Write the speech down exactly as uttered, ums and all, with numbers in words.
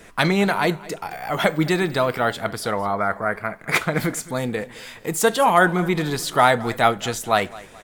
I mean, I, I we did a Delicate Arch episode a while back where I kind of, I kind of explained it. It's such a hard movie to describe without just like